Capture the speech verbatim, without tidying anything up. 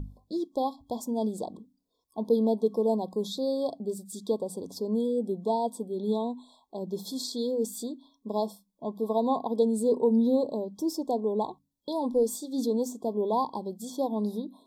hyper personnalisable. On peut y mettre des colonnes à cocher, des étiquettes à sélectionner, des dates, des liens, euh, des fichiers aussi. Bref, on peut vraiment organiser au mieux euh, tout ce tableau-là. Et on peut aussi visionner ce tableau-là avec différentes vues